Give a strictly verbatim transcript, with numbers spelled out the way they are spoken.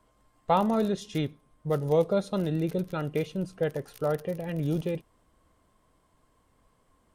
Palm oil is cheap, but workers on illegal plantations get exploited and huge areas